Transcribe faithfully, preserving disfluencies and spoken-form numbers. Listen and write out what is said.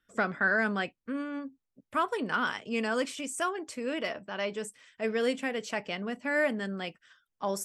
from her, I'm like, mm, probably not, you know, like she's so intuitive that I just, I really try to check in with her. And then like also